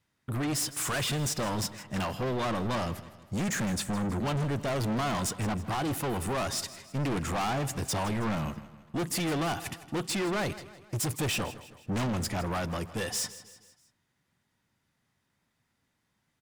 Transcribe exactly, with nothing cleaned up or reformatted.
grease, fresh installs, and a whole lot of love, you transformed one hundred thousand miles and a body full of rust into a drive that's all your own. Look to your left. Look to your right. It's official. No one's got a ride like this.